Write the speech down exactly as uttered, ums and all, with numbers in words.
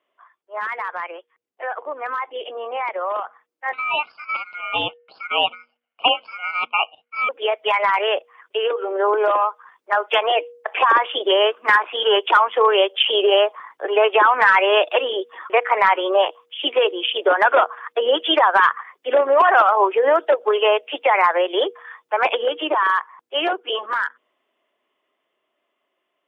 များလာပါတယ်အဲ့တော့အခုမြန်မာပြည်အနေနဲ့ကတော့ဒီပြန်လာတဲ့ဒီလိုလူမျိုးရောနောက်ကျန်တဲ့အဖျားရှိတယ်နှာစီးတယ်ချောင်းဆိုးတယ်ခြေတယ်လေကြောင်းလာတဲ့အဲ့ဒီလက္ခဏာတွေနဲ့ရှိခဲ့ပြီးရှိတော့နောက်တော့အရေးကြီးတာကဒီလိုမျိုးကတော့ဟိုရိုးရိုးတုပ်ကွေးလေးဖြစ်ကြတာပဲလေဒါပေမဲ့အရေးကြီးတာတရုတ်ပြည်မှာ